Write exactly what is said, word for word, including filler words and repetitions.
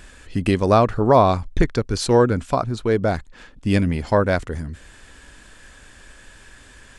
He gave a loud hurrah, picked up his sword, and fought his way back, the enemy hard after him.